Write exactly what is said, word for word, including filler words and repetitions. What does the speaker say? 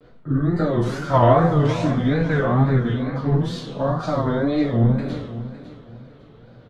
Rudolf Karl durchquerte an der Wien-Kurs Akademie und